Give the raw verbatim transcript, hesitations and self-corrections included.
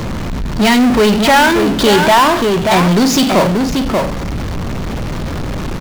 Yan Gui Chang, Kedah, and Lucy Koh.